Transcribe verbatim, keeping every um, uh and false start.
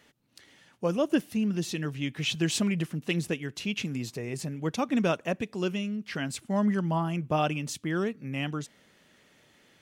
Well, I love the theme of this interview because there's so many different things that you're teaching these days. And we're talking about epic living, transform your mind, body, and spirit. And Amber's